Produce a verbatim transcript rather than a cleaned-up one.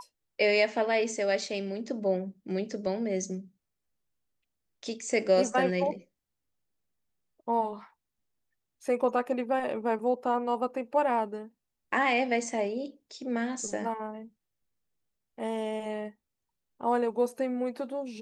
Eu ia falar isso, eu achei muito bom, muito bom mesmo. O que que você E gosta vai, vol- nele? ó, sem contar que ele vai, vai voltar a nova temporada. Ah, é? Vai sair? Que massa. Vai. É, olha, eu gostei muito do